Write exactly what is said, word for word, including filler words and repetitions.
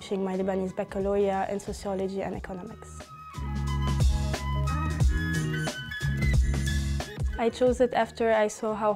finishing my Lebanese baccalaureate in sociology and economics. I chose it after I saw how